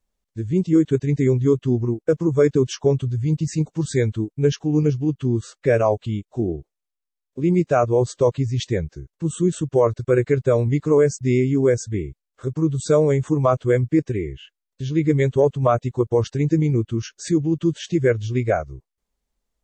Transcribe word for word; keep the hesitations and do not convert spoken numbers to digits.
De vinte e oito a trinta e um de outubro, aproveita o desconto de vinte e cinco por cento, nas colunas Bluetooth, Karaoke, Cool. Limitado ao estoque existente. Possui suporte para cartão microSD e U S B. Reprodução em formato M P três. Desligamento automático após trinta minutos, se o Bluetooth estiver desligado.